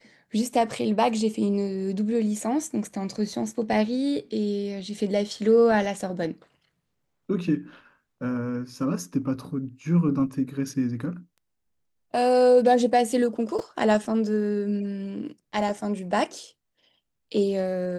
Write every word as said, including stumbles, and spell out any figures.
Juste après le bac, j'ai fait une double licence, donc c'était entre Sciences Po Paris et j'ai fait de la philo à la Sorbonne. Ok. Euh, ça va, c'était pas trop dur d'intégrer ces écoles? Euh, ben, j'ai passé le concours à la fin de, à la fin du bac et, euh,